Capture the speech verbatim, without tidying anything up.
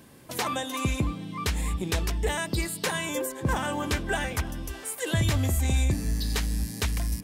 Family, in the darkest times, all when me blind, still I you me see.